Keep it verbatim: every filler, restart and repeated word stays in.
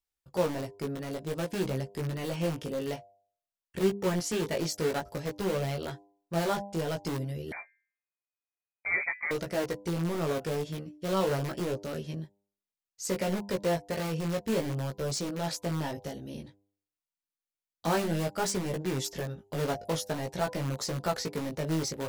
kolmekymmentä viisikymmentä henkilölle, riippuen siitä istuivatko he tuoleilla vai lattialla tyynyillä. Ilta käytettiin monologeihin ja lauelmailtoihin sekä nukketeattereihin ja pienimuotoisiin lastennäytelmiin. Aino ja Casimir Byström olivat ostaneet rakennuksen kaksikymmentäviisi vuotta